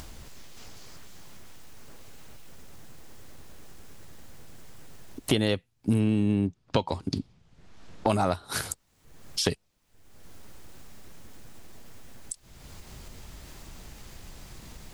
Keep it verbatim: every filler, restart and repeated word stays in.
Tiene mmm, poco o nada. Sí.